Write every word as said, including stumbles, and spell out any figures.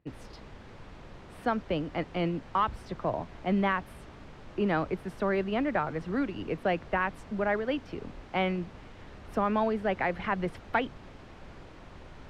something, an, an obstacle, and that's, you know, it's the story of the underdog. It's Rudy. It's like, that's what I relate to. And so I'm always like, I've had this fight